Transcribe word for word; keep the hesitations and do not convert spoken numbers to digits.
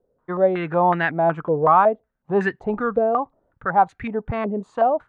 You're ready to go on that magical ride? Visit Tinkerbell, perhaps Peter Pan himself,